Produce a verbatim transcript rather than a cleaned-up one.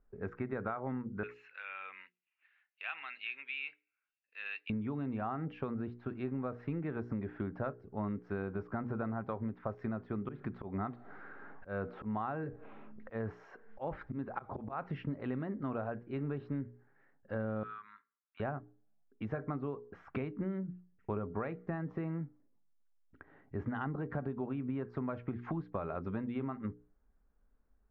Es geht ja darum, dass ähm, ja, man irgendwie äh, in jungen Jahren schon sich zu irgendwas hingerissen gefühlt hat und äh, das Ganze dann halt auch mit Faszination durchgezogen hat. Äh, zumal es oft mit akrobatischen Elementen oder halt irgendwelchen, äh, ja, ich sag mal so, Skaten oder Breakdancing ist eine andere Kategorie wie jetzt zum Beispiel Fußball. Also wenn du jemanden